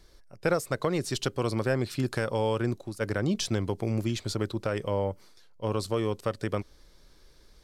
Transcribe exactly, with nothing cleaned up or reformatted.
A teraz na koniec jeszcze porozmawiamy chwilkę o rynku zagranicznym, bo mówiliśmy sobie tutaj o, o rozwoju otwartej bankowości.